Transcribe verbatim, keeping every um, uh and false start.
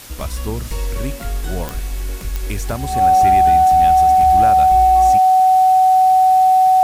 Pastor Rick Warren. Estamos en la serie de enseñanzas titulada